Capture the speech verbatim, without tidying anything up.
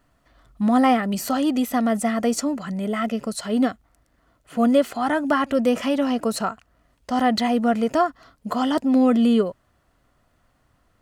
मलाई हामी सही दिशामा जाँदैछौँ भन्ने लागेको छैन। फोनले फरक बाटो देखाइरहेको छ तर ड्राइभरले त गलत मोड लियो।